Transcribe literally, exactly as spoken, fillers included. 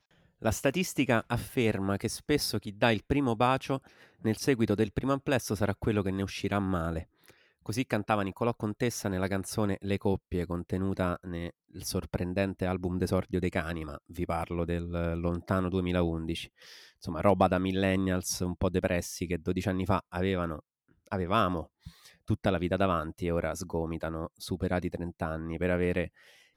La statistica afferma che spesso chi dà il primo bacio nel seguito del primo amplesso sarà quello che ne uscirà male. Così cantava Niccolò Contessa nella canzone Le coppie, contenuta nel sorprendente album d'esordio dei Cani, ma vi parlo del lontano duemilaundici. Insomma, roba da millennials un po' depressi che dodici anni fa avevano, avevamo tutta la vita davanti e ora sgomitano, superati trenta anni, per avere